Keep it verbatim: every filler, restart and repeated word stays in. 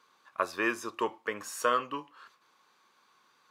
Às vezes eu estou pensando